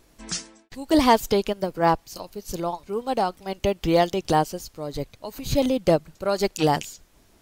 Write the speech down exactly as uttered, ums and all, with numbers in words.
Google has taken the wraps of its long rumored augmented reality glasses project, officially dubbed Project Glass.